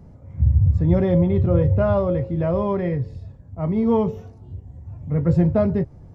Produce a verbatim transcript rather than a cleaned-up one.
señores ministros de Estado, legisladores, amigos, representantes